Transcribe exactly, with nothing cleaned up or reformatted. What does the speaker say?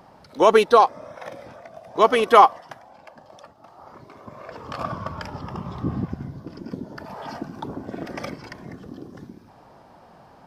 Go up in top. Go up in top.